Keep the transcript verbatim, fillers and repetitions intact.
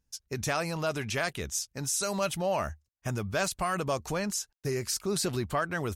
Italian leather jackets, and so much more. And the best part about Quince, they exclusively partner with